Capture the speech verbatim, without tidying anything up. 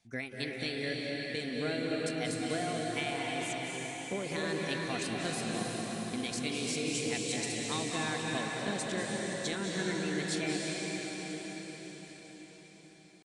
Grant Enfinger, Ben Rhodes, as well as Boyhan and Carson Kosovo. In the Xfinity Series, you have Justin Allgaier, Cole Custer, John Hunter Nemechek,